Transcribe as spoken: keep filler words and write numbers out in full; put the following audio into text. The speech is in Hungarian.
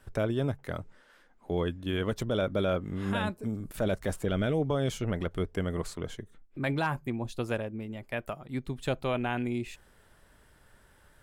Tál ilyenekkel? Hogy, vagy csak bele, bele hát, feledkeztél a melóba, és meglepődtél, meg rosszul esik? Meg látni most az eredményeket a YouTube csatornán is.